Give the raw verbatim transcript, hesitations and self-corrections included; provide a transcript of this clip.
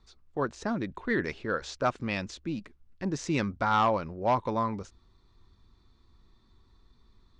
for it sounded queer to hear a stuffed man speak and to see him bow and walk along the